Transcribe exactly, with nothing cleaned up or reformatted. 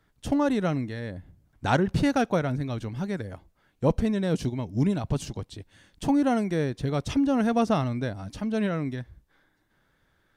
총알이라는 게 나를 피해갈 거야 라는 생각을 좀 하게 돼요. 옆에 있는 애가 죽으면 운이 나빠서 죽었지. 총이라는 게 제가 참전을 해봐서 아는데 아, 참전이라는 게